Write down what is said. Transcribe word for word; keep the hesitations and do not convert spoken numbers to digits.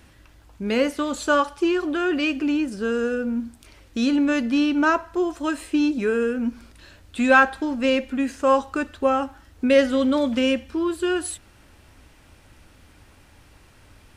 Mais au sortir de l'église, il me dit, ma pauvre fille, tu as trouvé plus fort que toi, mais au nom d'épouse,